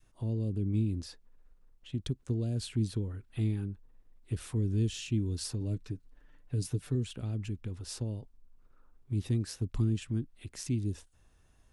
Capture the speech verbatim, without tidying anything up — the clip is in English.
all other means. She took the last resort, and, if for this she was selected as the first object of assault, methinks the punishment exceedeth